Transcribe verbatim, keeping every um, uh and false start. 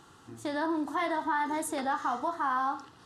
写得很快的话，他写得好不好？